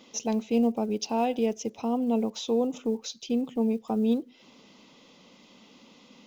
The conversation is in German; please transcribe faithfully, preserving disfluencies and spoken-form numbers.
bislang Phenobarbital, Diazepam, Naloxon, Fluoxetin, Clomipramin